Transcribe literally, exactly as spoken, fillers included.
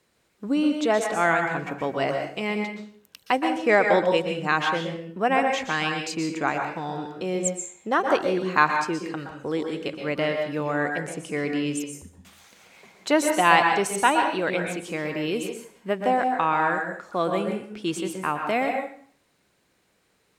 we just are uncomfortable with. And I think here at Bold Faith and Passion, what I'm trying to drive home is not that you have to completely get rid of your insecurities, just that despite your insecurities, that there are clothing pieces out there